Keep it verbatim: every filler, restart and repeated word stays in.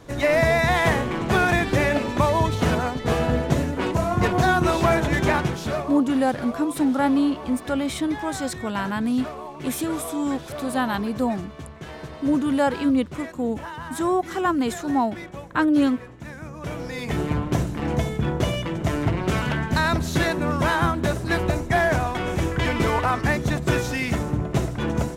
Modular ओंखाम संग्रानि installation प्रसेसखौ लानानै एसे उसु खुथु जानानै दं। मडुलार इउनिटफोरखौ ज' खालामनाय समाव आंनि I'm sitting around just listening, girl. You know I'm anxious to see